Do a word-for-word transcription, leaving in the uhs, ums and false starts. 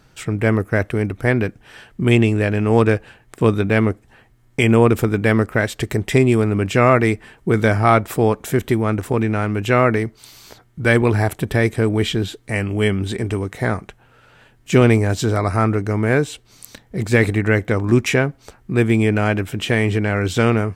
from Democrat to Independent, meaning that in order for the Demo- in order for the Democrats to continue in the majority with their hard-fought fifty-one to forty-nine majority, they will have to take her wishes and whims into account. Joining us is Alejandra Gomez, Executive Director of Lucha, Living United for Change in Arizona.